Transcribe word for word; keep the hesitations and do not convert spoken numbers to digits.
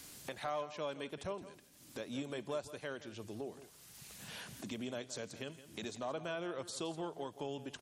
And how shall I make atonement, that you may bless the heritage of the Lord? The Gibeonite said to him, It is not a matter of silver or gold between